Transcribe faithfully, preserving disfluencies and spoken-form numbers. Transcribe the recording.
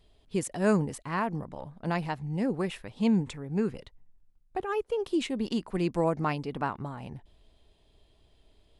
His own is admirable, and I have no wish for him to remove it. But I think he should be equally broad-minded about mine.